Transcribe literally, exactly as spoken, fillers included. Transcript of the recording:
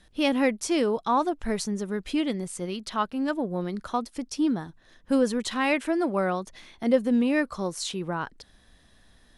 He had heard, too, all the persons of repute in the city talking of a woman called Fatima, who was retired from the world, and of the miracles she wrought.